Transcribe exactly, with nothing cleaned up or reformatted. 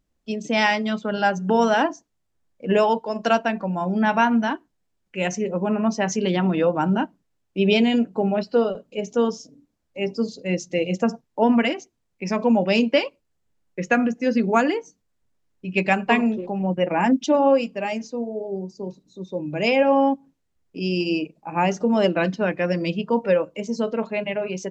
quince años o en las bodas, luego contratan como a una banda, que así, bueno, no sé, así le llamo yo, banda, y vienen como esto, estos, estos, este, estos hombres, que son como veinte, que están vestidos iguales, y que cantan Ok. como de rancho, y traen su, su, su sombrero, y ajá, es como del rancho de acá de México, pero ese es otro género, y ese